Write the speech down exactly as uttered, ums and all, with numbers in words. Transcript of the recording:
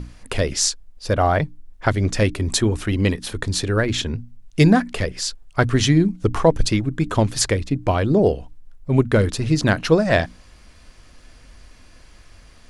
Case, said I, having taken two or three minutes for consideration. In that case, I presume the property would be confiscated by law and would go to his natural heir.